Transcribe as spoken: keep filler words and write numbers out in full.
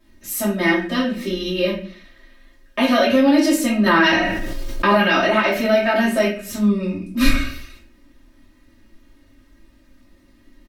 Samantha V. I felt like I wanted to sing that. I don't know. It, I feel like that has like some...